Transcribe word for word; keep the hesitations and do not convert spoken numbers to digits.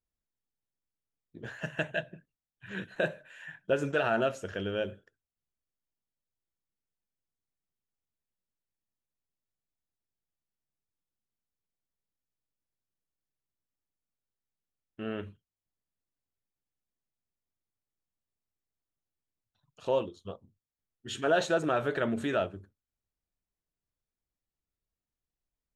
لازم تلحق نفسك، خلي بالك. امم. خالص بقى. مش ملاش لازمه على فكره، مفيده على فكره.